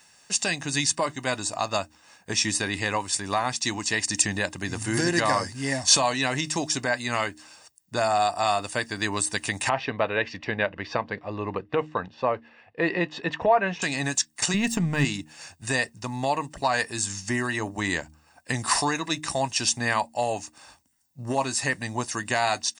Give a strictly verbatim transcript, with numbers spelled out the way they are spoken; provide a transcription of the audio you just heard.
Interesting, because he spoke about his other issues that he had obviously last year, which actually turned out to be the vertigo. Vertigo, yeah. So, you know, he talks about, you know, the uh, the fact that there was the concussion, but it actually turned out to be something a little bit different. So it, it's it's quite interesting, and it's clear to me that the modern player is very aware, incredibly conscious now of what is happening with regards